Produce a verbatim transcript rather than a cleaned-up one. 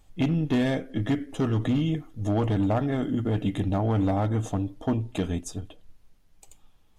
In der Ägyptologie wurde lange über die genaue Lage von Punt gerätselt.